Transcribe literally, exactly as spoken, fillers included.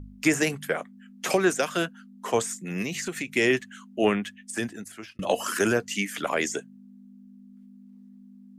gesenkt werden. Tolle Sache, kosten nicht so viel Geld und sind inzwischen auch relativ leise.